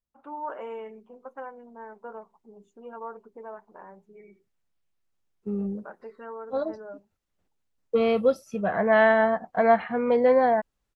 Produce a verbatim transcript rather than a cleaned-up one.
برضو آه، نجيب مثلا ذرة نشويها برضو كده واحنا قاعدين. مم. تبقى فكرة برضو خلاص. حلوة. بصي بقى، انا انا هحمل لنا